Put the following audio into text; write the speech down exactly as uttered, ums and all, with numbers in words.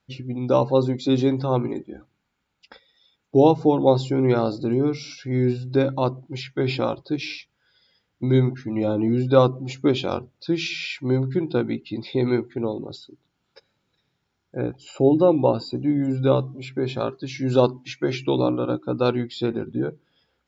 iki bin daha fazla yükseleceğini tahmin ediyor. Boğa formasyonu yazdırıyor. yüzde altmış beş artış mümkün. Yani yüzde altmış beş artış mümkün tabii ki. Niye mümkün olmasın? Evet, soldan bahsediyor. yüzde altmış beş artış yüz altmış beş dolarlara kadar yükselir diyor.